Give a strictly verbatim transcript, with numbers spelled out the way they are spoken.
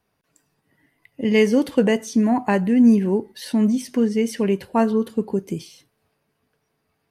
Les autres bâtiments à deux niveaux sont disposés sur les trois autres côtés.